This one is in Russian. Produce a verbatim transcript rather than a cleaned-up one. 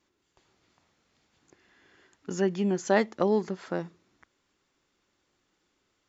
зайди на сайт лдф